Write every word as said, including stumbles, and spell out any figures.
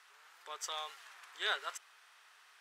But um, yeah, that's